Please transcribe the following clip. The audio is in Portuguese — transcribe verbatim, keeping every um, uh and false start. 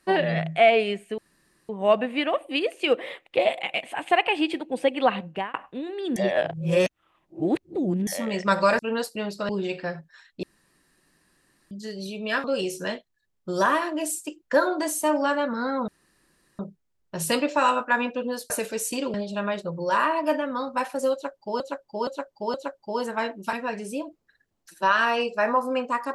É isso. O hobby virou vício. Porque é, será que a gente não consegue largar um minuto? É O túnel. isso mesmo. Agora, para os meus primos, quando eu dica de, de me abrir isso, né? Larga esse cão desse celular da mão. Eu sempre falava para mim, para os meus pais, você foi cirúrgico, a gente era mais novo, larga da mão, vai fazer outra coisa, outra coisa, outra coisa, outra coisa, vai, vai, vai, dizia, vai, vai movimentar a